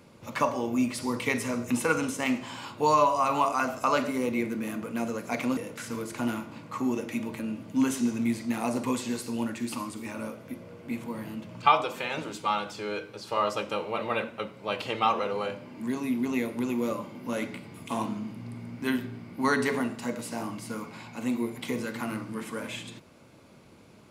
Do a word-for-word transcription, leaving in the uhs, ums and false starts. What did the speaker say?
a couple of weeks where kids have, instead of them saying, well, I want, I, I like the idea of the band, but now they're like, I can look at it. So it's kind of cool that people can listen to the music now, as opposed to just the one or two songs that we had out be beforehand. How have the fans responded to it, as far as like the when, when it uh, like came out right away? Really, really, really well. Like, um, there's we're a different type of sound, so I think we're, kids are kind of refreshed.